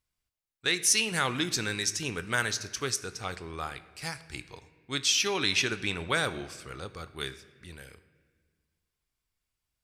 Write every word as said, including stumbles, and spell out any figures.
They'd seen how Luton and his team had managed to twist the title like cat people, which surely should have been a werewolf thriller, but with, you know,